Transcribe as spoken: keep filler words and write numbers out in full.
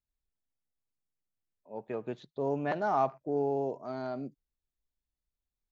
okay okay, तो मैं ना आपको